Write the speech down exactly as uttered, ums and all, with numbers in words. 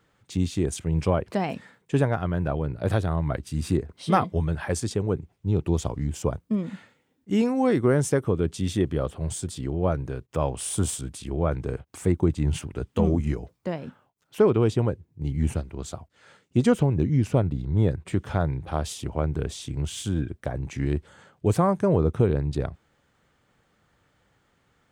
机械 spring drive， 对，就像刚 Amanda 问的，哎，他想要买机械，那我们还是先问你，你有多少预算？嗯，因为 Grand Seiko 的机械表从十几万的到四十几万的非贵金属的都有，嗯、对，所以我都会先问你预算多少，也就从你的预算里面去看他喜欢的形式感觉。我常常跟我的客人讲，